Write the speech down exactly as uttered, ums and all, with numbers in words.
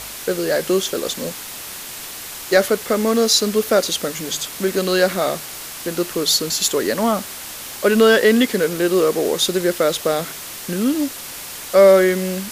hvad ved jeg, dødsfald og sådan noget. Jeg er for et par måneder siden blevet førtidspensionist, hvilket er noget, jeg har ventet på siden sidste år i januar. Og det er noget, jeg endelig kan nå den lettet op over, så det vil jeg faktisk bare nyde nu. Og øhm,